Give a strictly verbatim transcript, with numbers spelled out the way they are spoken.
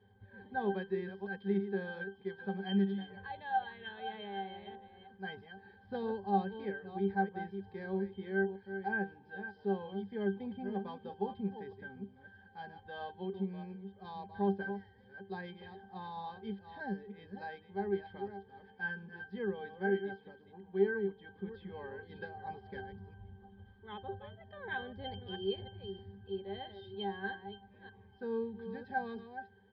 No, but they at least uh, give some energy. I know, I know, yeah, yeah, yeah, yeah. Nice. So uh, here we have this scale here, and uh, so if you are thinking about the voting system and the voting uh, process, like uh, if ten is like very trust and zero is very distrust, where would you put your in the on the scale? Probably like around an eight, eight-ish, yeah. So could you tell us